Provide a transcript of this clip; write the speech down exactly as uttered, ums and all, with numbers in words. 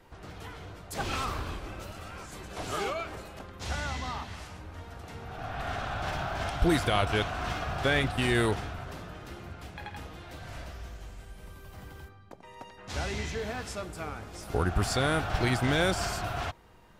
Please dodge it. Thank you. Gotta use your head sometimes. forty percent. Please miss.